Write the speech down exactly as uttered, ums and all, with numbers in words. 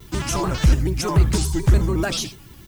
Minchona, minchona, minchona, minchona,